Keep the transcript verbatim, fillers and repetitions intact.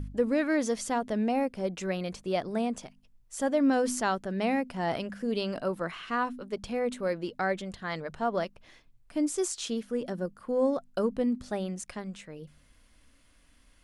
The rivers of South America drain into the Atlantic. Southernmost South America, including over half of the territory of the Argentine Republic, consists chiefly of a cool, open plains country.